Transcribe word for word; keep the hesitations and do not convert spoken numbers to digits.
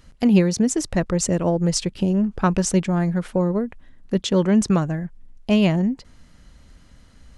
"And here is Missus Pepper," said old Mister King, pompously drawing her forward, "the children's mother, and